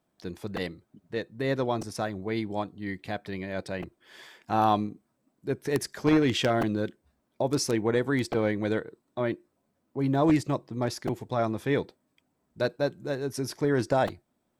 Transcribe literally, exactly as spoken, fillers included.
than for them. They're, they're the ones that are saying, we want you captaining our team. Um, it, it's clearly shown that obviously whatever he's doing, whether, I mean, we know he's not the most skillful player on the field. That that that's as clear as day.